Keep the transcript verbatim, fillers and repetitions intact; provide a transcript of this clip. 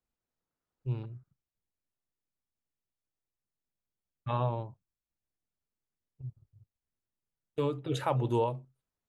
嗯，哦，都都差不多。